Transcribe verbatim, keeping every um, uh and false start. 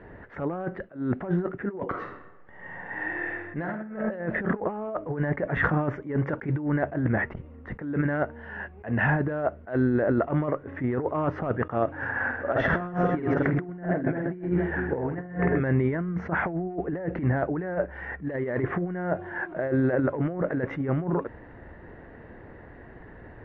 صلاة الفجر في الوقت. نعم، في الرؤى هناك أشخاص ينتقدون المهدي، تكلمنا عن هذا الأمر في رؤى سابقة. أشخاص ينتقدون المهدي وهناك من ينصحه، لكن هؤلاء لا يعرفون الأمور التي يمر